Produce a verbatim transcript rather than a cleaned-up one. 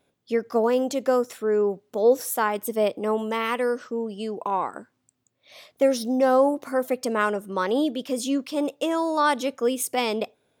You're going to go through both sides of it no matter who you are. There's no perfect amount of money because you can illogically spend